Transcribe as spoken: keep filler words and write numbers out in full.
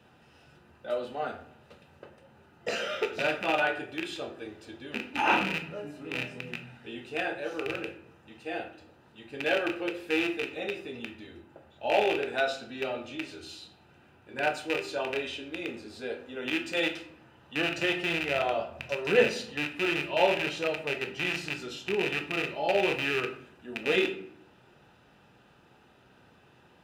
That was mine. Because I thought I could do something to do it. But you can't ever earn it. You can't. You can never put faith in anything you do. All of it has to be on Jesus. And that's what salvation means, is that, you know, you take, you're taking uh, a risk. You're putting all of yourself, like if Jesus is a stool, you're putting all of your, your weight